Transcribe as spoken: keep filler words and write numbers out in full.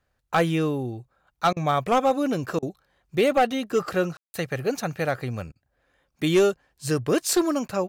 आइऔ! आं माब्लाबाबो नोंखौ बेबादि गोख्रों हास्थायफेरगोन सानफेराखैमोन। बेयो जोबोद सोमोनांथाव!